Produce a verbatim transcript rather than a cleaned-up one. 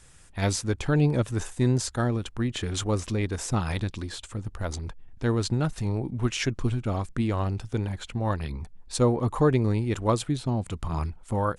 As the turning of the thin scarlet breeches was laid aside, at least for the present, there was nothing which should put it off beyond the next morning. So accordingly it was resolved upon, for